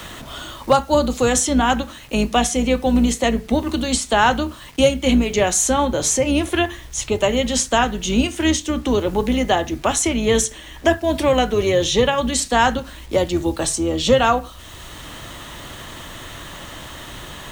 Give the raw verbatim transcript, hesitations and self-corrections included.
O acordo foi assinado em parceria com o Ministério Público do Estado e a intermediação da CEINFRA, Secretaria de Estado de Infraestrutura, Mobilidade e Parcerias, da Controladoria Geral do Estado e a Advocacia Geral,